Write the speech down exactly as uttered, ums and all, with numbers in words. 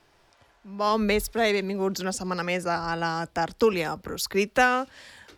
Bon vespre i benvinguts una setmana més a la tertúlia proscrita.